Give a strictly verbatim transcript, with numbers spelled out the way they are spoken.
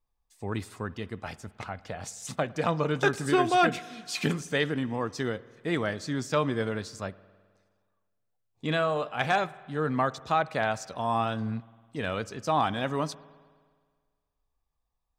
forty-four gigabytes of podcasts. I downloaded to her computer. So much. She, couldn't, she couldn't save any more to it. Anyway, she was telling me the other day, she's like, you know, I have your and Mark's podcast on, you know, it's it's on, and everyone's